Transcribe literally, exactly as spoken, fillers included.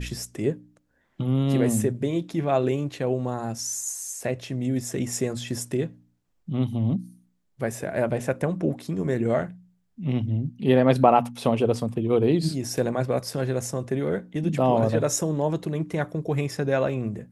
X T, que vai ser Hum, bem equivalente a uma sete mil e seiscentos X T. uhum, Vai ser, é, vai ser até um pouquinho melhor. uhum. E ele é mais barato por ser uma geração anterior, é isso? E isso, ela é mais barata que a geração anterior. E do Da tipo, a hora. geração nova, tu nem tem a concorrência dela ainda.